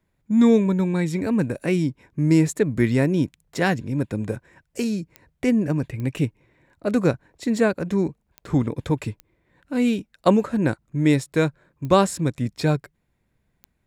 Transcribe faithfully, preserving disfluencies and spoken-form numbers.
ꯅꯣꯡꯃ ꯅꯣꯡꯃꯥꯏꯖꯤꯡ ꯑꯃꯗ ꯑꯩ ꯃꯦꯁꯇ ꯕꯤꯔꯤꯌꯥꯅꯤ ꯆꯥꯔꯤꯉꯩ ꯃꯇꯝꯗ ꯑꯩ ꯇꯤꯟ ꯑꯃ ꯊꯦꯡꯅꯈꯤ ꯑꯗꯨꯒ ꯆꯤꯟꯖꯥꯛ ꯑꯗꯨ ꯊꯨꯅ ꯑꯣꯊꯣꯛꯈꯤ꯫ ꯑꯩ ꯑꯃꯨꯛ ꯍꯟꯅ ꯃꯦꯁꯇ ꯕꯥꯁꯃꯇꯤ ꯆꯥꯛ